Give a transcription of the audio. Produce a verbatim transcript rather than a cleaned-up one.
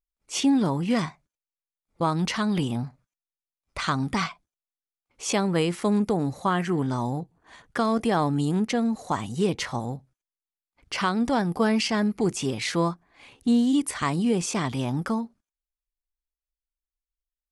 青楼怨，王昌龄。唐代。相为风动花入楼，高调明争缓夜愁。长断关山不解说，一一残月下帘钩。